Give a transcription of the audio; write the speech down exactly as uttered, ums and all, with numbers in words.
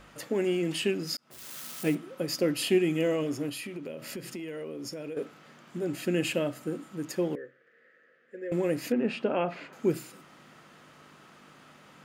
twenty inches. I, I start shooting arrows, and I shoot about fifty arrows at it, and then finish off the, the tiller. And then when I finished off with